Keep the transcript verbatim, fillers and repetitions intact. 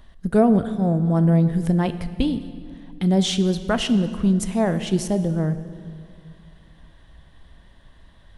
The girl went home wondering who the knight could be, and as she was brushing the queen's hair, she said to her,